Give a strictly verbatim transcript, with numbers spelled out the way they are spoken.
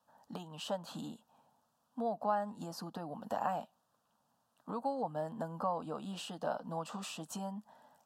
领圣体，默观耶稣对我们的爱。如果我们能够有意识地挪出时间，